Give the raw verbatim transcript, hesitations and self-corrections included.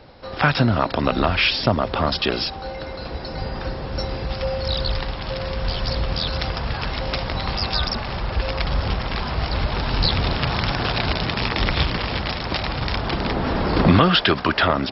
Fatten up on the lush summer pastures. Most of Bhutan's